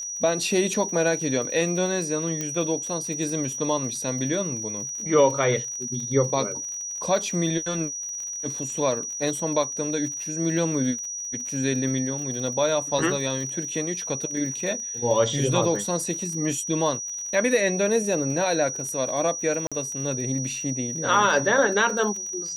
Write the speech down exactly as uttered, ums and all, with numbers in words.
Ben şeyi çok merak ediyorum. Endonezya'nın yüzde doksan sekizi Müslümanmış. Sen biliyor musun bunu? Yok, hayır. Bu bilgi yok bu Bak arada. kaç milyon nüfusu var. En son baktığımda üç yüz milyon muydu? üç yüz elli milyon muydu? Ne bayağı Hı? fazla, yani Türkiye'nin üç katı bir ülke. O aşırı fazla. yüzde doksan sekiz Müslüman. Ya bir de Endonezya'nın ne alakası var? Arap Yarımadası'nda değil, bir şey değil yani. Aa, değil mi? Nereden buldunuz?